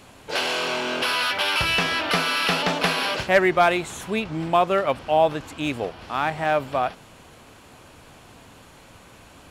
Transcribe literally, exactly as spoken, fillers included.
Hey everybody, sweet mother of all that's evil. I have uh,